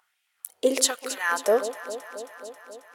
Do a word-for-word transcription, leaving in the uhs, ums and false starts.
Il cioccolato